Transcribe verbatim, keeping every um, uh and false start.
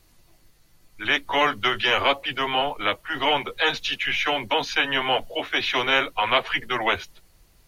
L'école devient rapidement la plus grande institution d'enseignement professionnel en Afrique de l'Ouest.